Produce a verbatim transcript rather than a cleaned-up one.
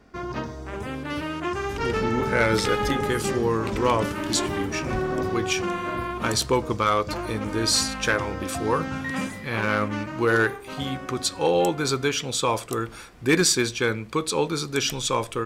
who has a T K four RAW distribution, which I spoke about in this channel before, um, where he puts all this additional software, did a sysgen, puts all this additional software